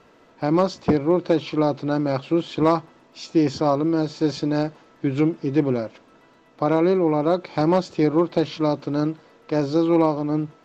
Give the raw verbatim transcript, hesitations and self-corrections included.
Həmas terror təşkilatına məxsus silah istehsalı müəssisəsinə hücum ediblər. Paralel olaraq Həmas terror təşkilatının Qəzza zolağının